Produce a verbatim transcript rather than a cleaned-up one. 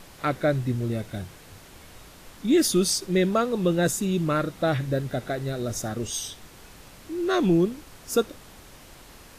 akan dimuliakan. Yesus memang mengasihi Marta dan kakaknya Lazarus. Namun, setelah